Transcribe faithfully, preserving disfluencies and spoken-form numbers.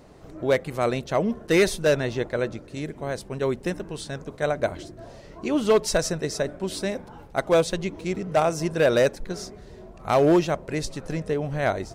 o equivalente a um terço da energia que ela adquire, corresponde a oitenta por cento do que ela gasta. E os outros sessenta e sete por cento, a Coelce adquire das hidrelétricas, a hoje a preço de trinta e um reais.